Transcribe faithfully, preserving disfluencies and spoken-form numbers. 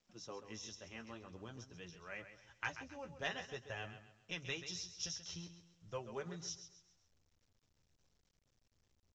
episode is just the handling of the women's division, right? I think it would benefit them if they just just keep the women's